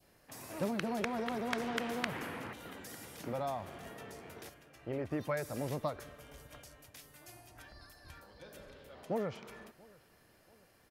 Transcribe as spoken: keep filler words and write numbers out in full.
Давай, давай, давай, давай, давай, давай, давай, давай. Браво. Или ты по это, можно так. Можешь?